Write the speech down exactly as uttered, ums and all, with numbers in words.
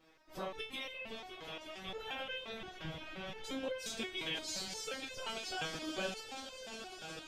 From beginning to having to what's stickiness, second time it's happened, but